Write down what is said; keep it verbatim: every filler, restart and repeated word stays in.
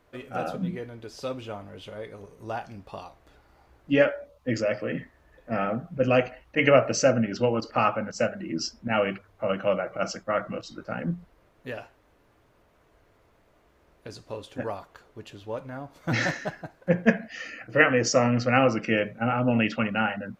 That's um, when you get into subgenres, right? Latin pop. Yep, exactly. Um, but like, think about the seventies. What was pop in the seventies? Now we'd probably call that classic rock most of the time. Yeah. As opposed to rock, which is what now? Apparently songs when I was a kid, and I'm only twenty-nine, and